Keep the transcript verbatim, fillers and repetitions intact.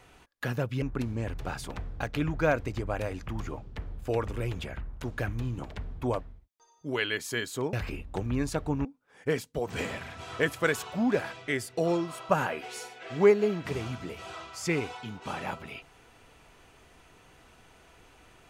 Cada bien primer paso, ¿a qué lugar te llevará el tuyo? Ford Ranger, tu camino, tu... ¿Hueles eso? El viaje comienza con un... Es poder, es frescura, es Old Spice. Huele increíble, sé imparable.